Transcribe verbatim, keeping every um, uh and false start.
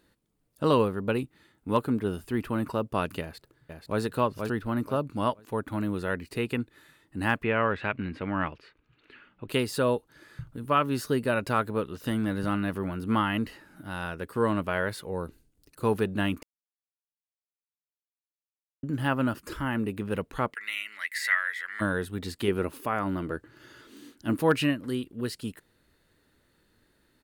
Hello, everybody, and welcome to the three twenty Club podcast. Why is it called the three twenty Club? Well, four twenty was already taken, and happy hour is happening somewhere else. Okay, so we've obviously got to talk about the thing that is on everyone's mind, uh, the coronavirus, or covid nineteen. We didn't have enough time to give it a proper name like SARS or MERS. We just gave it a file number. Unfortunately, whiskey